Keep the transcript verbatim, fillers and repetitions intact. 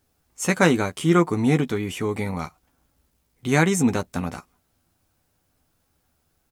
世界が黄色く見えるという表現はリアリズムだったのだ。